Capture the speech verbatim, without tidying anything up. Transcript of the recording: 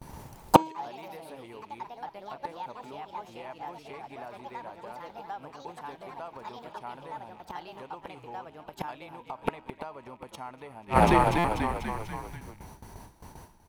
ਕੁਝ ਅਲੀ ਦੇ ਸਹਿਯੋਗੀ ਅਤੇ ਖਪਲੂ ਯੈਪੋ ਸ਼ੇਖ ਗਿਲਾਜ਼ੀ ਦੇ ਰਾਜਾ ਨੂੰ ਉਸ ਦੇ ਪਿਤਾ ਵਜੋਂ ਪਛਾਣਦੇ ਹਨ, ਜਦੋਂ ਕਿ ਉਹ ਅਲੀ ਨੂੰ ਆਪਣੇ ਪਿਤਾ ਵਜੋਂ ਪਛਾਣਦੇ ਹਨ।